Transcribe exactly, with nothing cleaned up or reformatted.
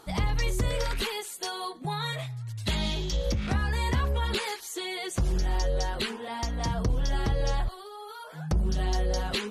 Every single kiss, the one thing rolling off my lips is ooh la la, ooh la la, ooh la la, ooh la la, ooh.